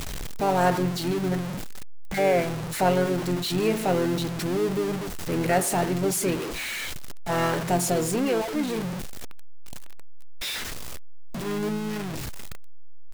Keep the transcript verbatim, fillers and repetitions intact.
falar do dia, é, falando do dia, falando de tudo. É engraçado. E você? Tá, tá sozinha hoje? Hum.